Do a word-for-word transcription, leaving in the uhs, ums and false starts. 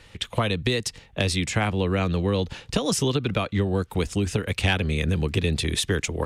quite a bit as you travel around the world. Tell us a little bit about your work with Luther Academy, and then we'll get into spiritual warfare.